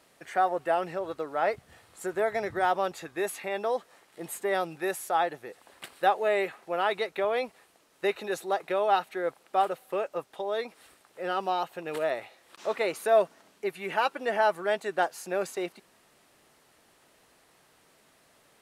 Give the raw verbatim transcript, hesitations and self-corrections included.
travel downhill to the right. So they're gonna grab onto this handle and stay on this side of it. That way, when I get going, they can just let go after about a foot of pulling and I'm off and away. Okay, so if you happen to have rented that snow safety